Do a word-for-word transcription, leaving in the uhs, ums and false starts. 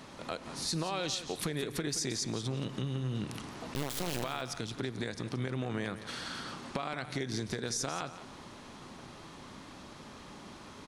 Se nós oferecêssemos um, um, noções básicas de previdência no primeiro momento para aqueles interessados,